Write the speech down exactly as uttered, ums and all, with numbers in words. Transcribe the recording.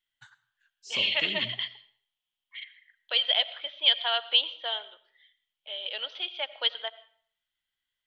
Solta aí. Pois é, é porque assim, eu tava pensando, é, eu não sei se é coisa da